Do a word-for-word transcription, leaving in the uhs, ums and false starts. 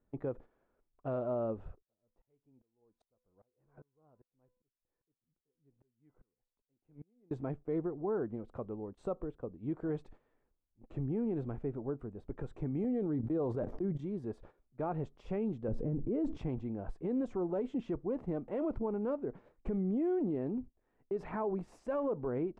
think of uh, of taking the Lord's Supper, right? And I love it's my it's, it's the Eucharist. And communion is my favorite word. You know, it's called the Lord's Supper. It's called the Eucharist. Communion is my favorite word for this because communion reveals that through Jesus, God has changed us and is changing us in this relationship with Him and with one another. Communion is how we celebrate